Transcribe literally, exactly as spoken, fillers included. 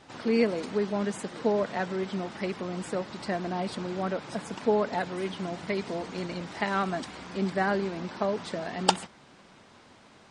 Clearly, we want to support Aboriginal people in self-determination. We want to support Aboriginal people in empowerment, in valuing culture and in